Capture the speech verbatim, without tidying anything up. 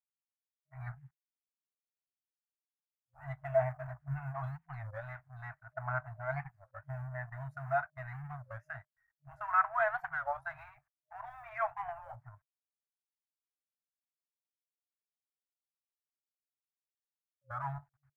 Oye, que la gente le pone lógico y en vez le, le presta más atención a la especificación de, de un celular que de uno en P C. Un celular bueno se puede conseguir por un millón como mucho. Claro,